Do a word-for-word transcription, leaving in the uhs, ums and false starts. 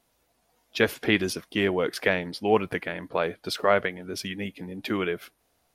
Jeff Peters of Gearworks Games lauded the gameplay, describing it as unique and intuitive.